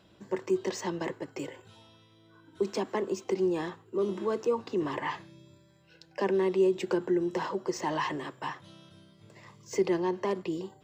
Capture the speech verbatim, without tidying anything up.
seperti tersambar petir. Ucapan istrinya membuat Yongki marah, karena dia juga belum tahu kesalahan apa. Sedangkan tadi